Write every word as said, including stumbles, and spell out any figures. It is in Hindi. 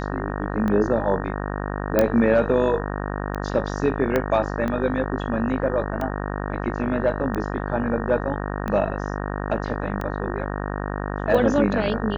Eating is a hobby. Like मेरा तो सबसे फेवरेट पास टाइम, अगर मेरा कुछ मन नहीं कर रहा होता ना, मैं किचन में जाता हूँ, बिस्किट खाने लग जाता हूँ, बस अच्छा टाइम पास हो गया। What ऐसा about सीन है trying मेरा। new